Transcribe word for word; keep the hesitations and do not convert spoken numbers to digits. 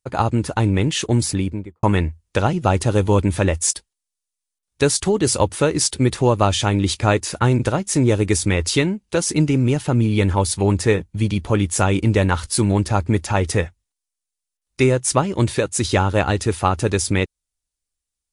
Abend ein Mensch ums Leben gekommen, drei weitere wurden verletzt. Das Todesopfer ist mit hoher Wahrscheinlichkeit ein dreizehnjähriges Mädchen, das in dem Mehrfamilienhaus wohnte, wie die Polizei in der Nacht zu Montag mitteilte. Der zweiundvierzig Jahre alte Vater des Mädchens